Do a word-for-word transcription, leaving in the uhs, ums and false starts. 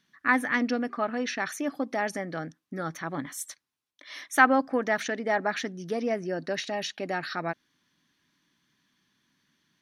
از انجام کارهای شخصی خود در زندان ناتوان است. صبا کردافشاری در بخش دیگری از یادداشتش که در خبر